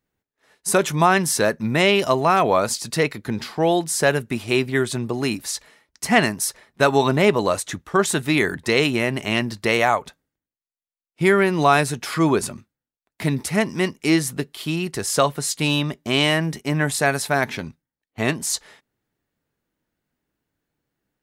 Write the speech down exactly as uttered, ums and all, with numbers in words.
Such mindset may allow us to take a controlled set of behaviors and beliefs, tenets that will enable us to persevere day in and day out. Herein lies a truism. Contentment is the key to self-esteem and inner satisfaction. Hence,